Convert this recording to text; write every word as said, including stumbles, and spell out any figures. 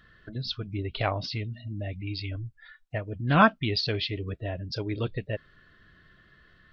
This would be the calcium and magnesium that would not be associated with that. And so we looked at that